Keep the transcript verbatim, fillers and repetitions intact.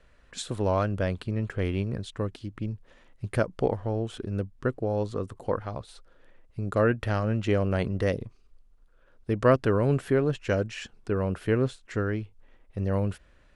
of law and banking and trading and storekeeping, and cut potholes in the brick walls of the courthouse, and guarded town and jail night and day. They brought their own fearless judge, their own fearless jury, and their own